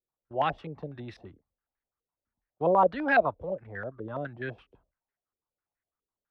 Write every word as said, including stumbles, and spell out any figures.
Washington, D C Well, I do have a point here beyond just